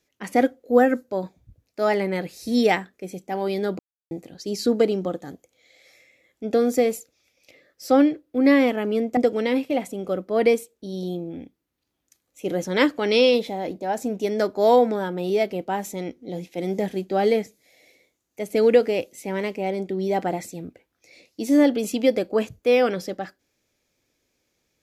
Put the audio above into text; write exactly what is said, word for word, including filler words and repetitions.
hacer cuerpo toda la energía que se está moviendo por dentro, ¿sí? Súper importante. Entonces, son una herramienta que una vez que las incorpores y si resonás con ella y te vas sintiendo cómoda a medida que pasen los diferentes rituales, te aseguro que se van a quedar en tu vida para siempre. Quizás al principio te cueste o no sepas